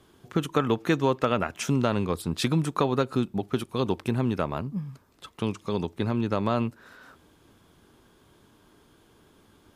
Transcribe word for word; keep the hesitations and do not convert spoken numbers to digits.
목표 주가를 높게 두었다가 낮춘다는 것은 지금 주가보다 그 목표 주가가 높긴 합니다만 음. 적정 주가가 높긴 합니다만